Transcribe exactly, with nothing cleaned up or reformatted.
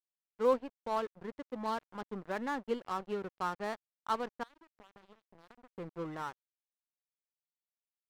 ரோஹித் பால், பிரித்துகுமார் மற்றும் ரன்னா கில் ஆகியோருக்காக அவர் சாய்வுப் பாதையில் நடந்து சென்றுள்ளார்.